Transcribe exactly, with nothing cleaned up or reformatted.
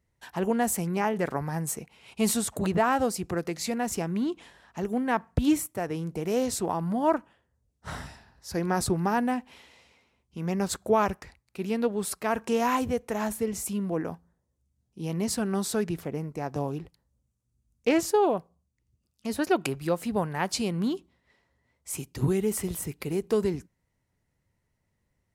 alguna señal de romance, en sus cuidados y protección hacia mí, alguna pista de interés o amor. Soy más humana y menos Quark, queriendo buscar qué hay detrás del símbolo. Y en eso no soy diferente a Doyle. Eso, eso es lo que vio Fibonacci en mí. Si tú eres el secreto del